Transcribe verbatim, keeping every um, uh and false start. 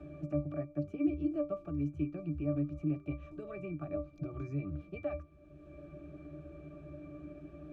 сделку проекта в теме и готов подвести итоги первой пятилетки. Добрый день, Павел. Добрый день. Итак,